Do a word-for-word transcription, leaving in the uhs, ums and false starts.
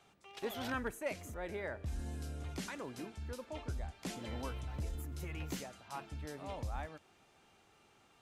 This was number six, right here. I know you. You're the poker guy. You know, we're getting some titties. You got the hockey jersey. Oh, I remember.